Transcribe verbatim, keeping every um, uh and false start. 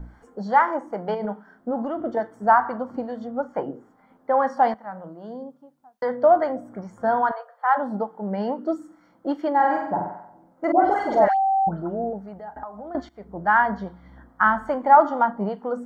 já receberam no grupo de WhatsApp do filho de vocês. Então é só entrar no link, fazer toda a inscrição, anexar os documentos e finalizar. Se você tiver dúvida, alguma dificuldade, a central de matrículas